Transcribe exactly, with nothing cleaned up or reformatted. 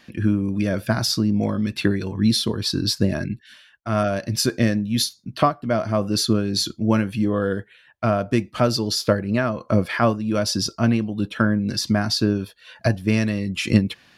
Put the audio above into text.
who we have vastly more material resources than. Uh, and so, and you s- talked about how this was one of your uh, big puzzles starting out, of how the U S is unable to turn this massive advantage in